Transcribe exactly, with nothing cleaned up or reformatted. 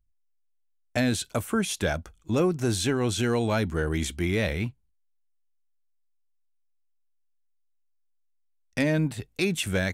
As a first step, load the zero zero Libraries B A and H V A